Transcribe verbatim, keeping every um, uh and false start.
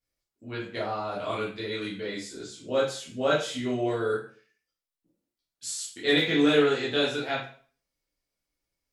with God on a daily basis? What's what's your, and it can literally, it doesn't have